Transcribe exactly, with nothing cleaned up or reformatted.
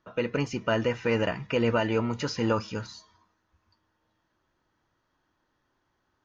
Papel principal de Fedra que le valió muchos elogios.